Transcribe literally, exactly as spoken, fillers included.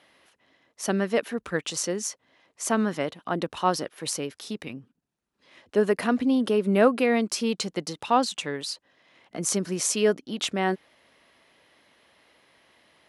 some of it for purchases, some of it on deposit for safekeeping. Though the company gave no guarantee to the depositors and simply sealed each man